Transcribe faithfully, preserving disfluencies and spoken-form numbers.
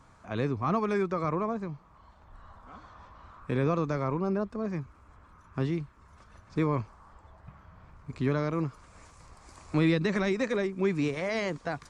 Al Edu. Ah, no, pero el Edu te agarró una, parece. ¿Ah? El Eduardo te agarró una en delante, parece. Allí. Sí, bueno. Es que yo le agarré una. Muy bien, déjala ahí, déjala ahí. Muy bien, está.